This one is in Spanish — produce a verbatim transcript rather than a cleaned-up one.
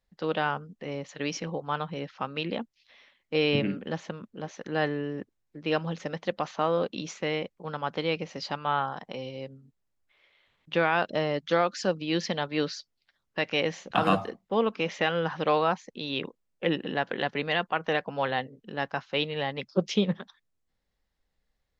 arquitectura de servicios humanos y de familia. Ujú. Em, la sem- la se- la- el- digamos, el semestre pasado hice una materia que se llama em, Dra- eh, Drugs of Use and Abuse. O sea, que es, habla de Ajá. todo lo que sean las drogas y el- la, la primera parte era como la, la cafeína y la nicotina.